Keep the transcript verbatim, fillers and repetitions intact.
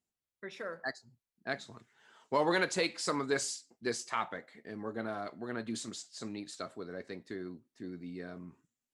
For sure. Excellent. Excellent. Well, we're going to take some of this this topic and we're gonna we're gonna do some some neat stuff with it. I think through through the um,